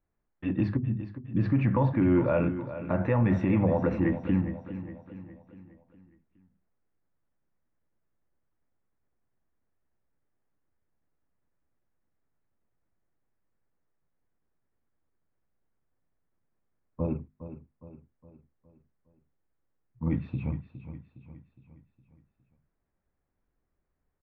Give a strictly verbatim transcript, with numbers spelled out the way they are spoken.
Est-ce que, est-ce que tu penses que à, à terme les séries vont remplacer les films? Oui, oui, c'est sûr.